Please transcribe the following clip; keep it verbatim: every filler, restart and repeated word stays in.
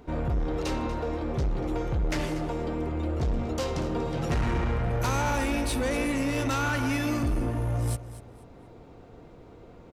I ain't trading my youth